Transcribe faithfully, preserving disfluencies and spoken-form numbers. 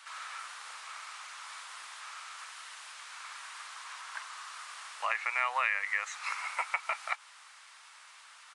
Life in L A, I guess.